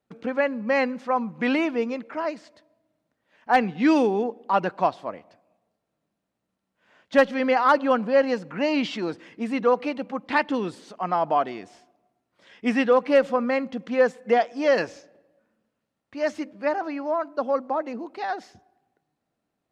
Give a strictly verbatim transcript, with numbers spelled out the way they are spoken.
prevent men from believing in Christ. And you are the cause for it. Church, we may argue on various gray issues. Is it okay to put tattoos on our bodies? Is it okay for men to pierce their ears? Pierce it wherever you want, the whole body. Who cares?